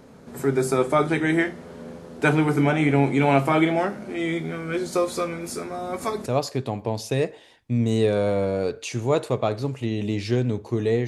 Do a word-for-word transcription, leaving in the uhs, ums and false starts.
for this uh, fog check right here. Definitely worth the money. You don't you don't want to fog anymore. You know, make yourself some some uh, fog. Savoir ce que t'en pensais, mais euh, tu vois, toi par exemple les, les jeunes au collège.